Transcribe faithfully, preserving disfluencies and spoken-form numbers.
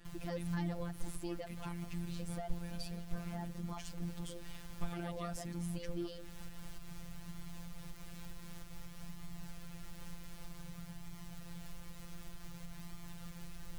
because I don't want to see them, Mom, she said. I don't want them to see me.